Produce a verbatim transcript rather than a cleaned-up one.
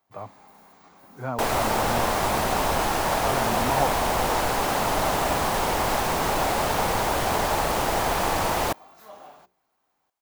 Yhä useammin